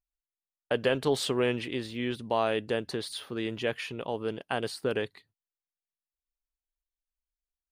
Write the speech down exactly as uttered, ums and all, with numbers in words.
A dental syringe is used by dentists for the injection of an anesthetic.